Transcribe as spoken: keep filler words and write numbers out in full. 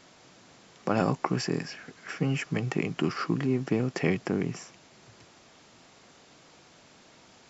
but at all cruises fringe meandered into truly veiled territories.